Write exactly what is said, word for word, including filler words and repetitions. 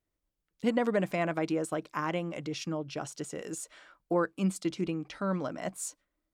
had never been a fan of ideas like adding additional justices or instituting term limits.